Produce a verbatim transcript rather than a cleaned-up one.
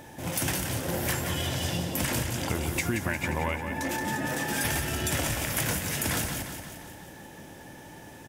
There's a tree branch in the way.